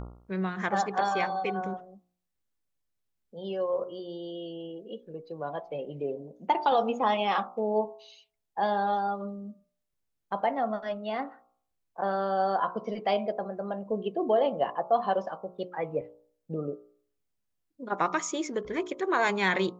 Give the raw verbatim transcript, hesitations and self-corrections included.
Memang harus dipersiapin uh, tuh. Iyo, ih lucu banget deh idenya. Ntar kalau misalnya aku um, apa namanya uh, aku ceritain ke teman-temanku gitu boleh nggak? Atau harus aku keep aja dulu? Nggak apa-apa sih, sebetulnya kita malah nyari